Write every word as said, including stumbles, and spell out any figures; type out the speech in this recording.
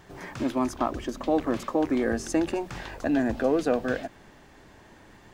There's one spot which is cold, where it's cold, the air is sinking, and then it goes over.